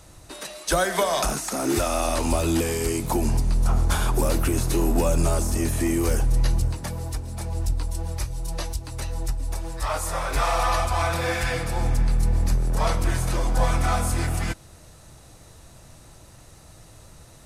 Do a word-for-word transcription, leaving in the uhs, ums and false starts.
Jaiva. Assalamu alaikum. Wa Kristo wana sifiwe. Assalamu alaikum. Wa Kristo wana sifiwe.